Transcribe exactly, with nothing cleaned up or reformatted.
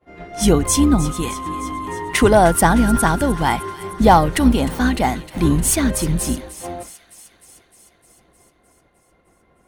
有机农业除了杂粮杂豆外，要重点发展林下经济。